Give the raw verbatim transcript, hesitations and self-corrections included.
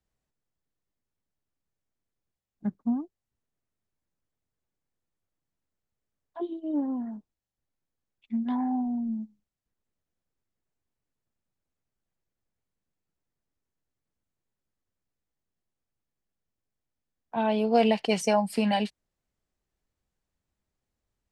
Ujú. Ay, no. Ay, ojalá que sea un final